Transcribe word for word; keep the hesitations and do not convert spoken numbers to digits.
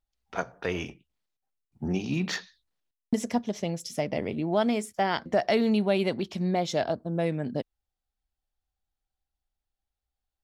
that they need? There's a couple of things to say there, really. One is that the only way that we can measure at the moment that